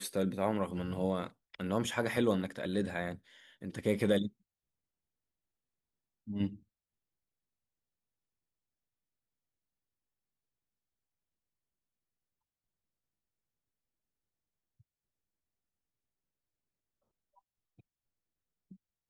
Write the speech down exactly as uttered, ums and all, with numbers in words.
ستايل بتاعهم، رغم ان هو ان هو مش حاجة حلوة انك تقلدها يعني. انت كده كده ليه. مم.